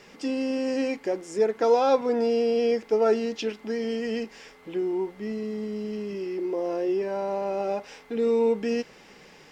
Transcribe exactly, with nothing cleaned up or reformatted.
Как зеркала в них твои черты, любимая, люби.